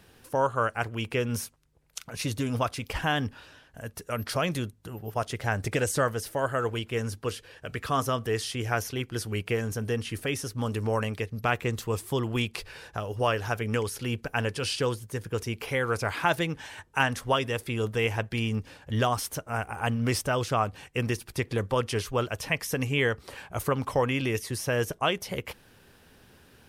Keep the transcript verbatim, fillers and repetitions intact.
for her at weekends. She's doing what she can Uh, I'm trying to do what she can to get a service for her weekends, but uh, because of this she has sleepless weekends, and then she faces Monday morning getting back into a full week uh, while having no sleep, and it just shows the difficulty carers are having and why they feel they have been lost uh, and missed out on in this particular budget. Well, a text in here uh, from Cornelius who says, I take